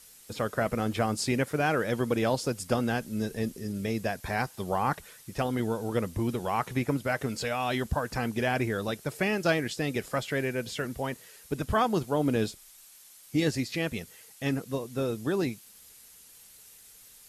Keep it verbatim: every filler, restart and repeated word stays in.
Start crapping on John Cena for that, or everybody else that's done that and, and, and made that path. The Rock, you telling me we're, we're going to boo The Rock if he comes back and say, oh, you're part-time, get out of here. Like, the fans, I understand, get frustrated at a certain point, but the problem with Roman is he is he's champion, and the the really